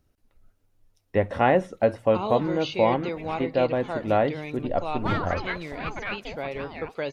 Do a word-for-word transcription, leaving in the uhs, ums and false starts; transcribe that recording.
Der Kreis als vollkommene Form steht dabei zugleich für die Absolutheit.